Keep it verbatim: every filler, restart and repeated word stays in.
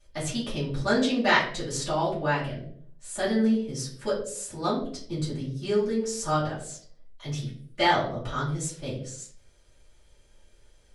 As he came plunging back to the stalled wagon, suddenly his foot slumped into the yielding sawdust, and he fell upon his face.